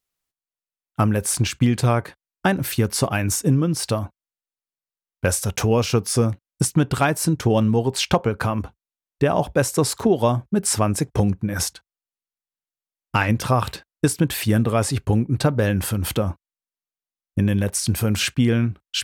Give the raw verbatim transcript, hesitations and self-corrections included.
Am letzten Spieltag ein vier zu eins in Münster. Bester Torschütze ist mit dreizehn Toren Moritz Stoppelkamp, der auch bester Scorer mit zwanzig Punkten ist. Eintracht ist mit vierunddreißig Punkten Tabellenfünfter. In den letzten fünf Spielen